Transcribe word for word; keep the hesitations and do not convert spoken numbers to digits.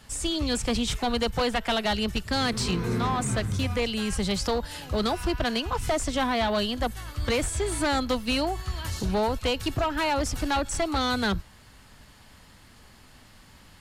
Cinhos que a gente come depois daquela galinha picante. Nossa, que delícia. Já estou, eu não fui para nenhuma festa de Arraial ainda, precisando, viu? Vou ter que ir pro Arraial esse final de semana.